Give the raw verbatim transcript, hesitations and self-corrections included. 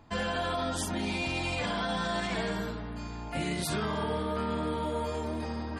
tells me I am his own.